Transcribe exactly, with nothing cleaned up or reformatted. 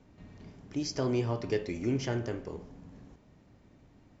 Please Tell Me How to get to Yun Shan Temple